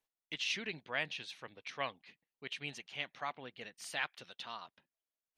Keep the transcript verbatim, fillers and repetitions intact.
It's shooting branches from the trunk, which means it can't properly get its sap to the top.